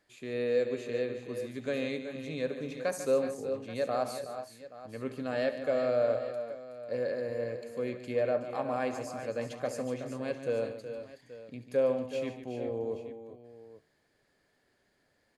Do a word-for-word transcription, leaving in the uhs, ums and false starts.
Chego, chego. Inclusive ganhei dinheiro com indicação, pô, dinheiraço. Lembro que na época é, é, que foi que era a mais, assim, pra dar indicação hoje não é tanto. Então, tipo.